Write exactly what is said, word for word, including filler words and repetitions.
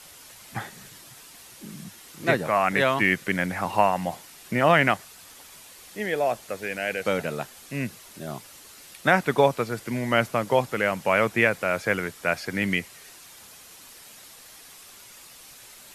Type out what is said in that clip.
Kaanit-tyyppinen ihan haamo. Niin aina nimilaatta siinä edessä. Pöydällä. Mm. Joo. Lähtökohtaisesti mun mielestä on kohteliaampaa jo tietää ja selvittää se nimi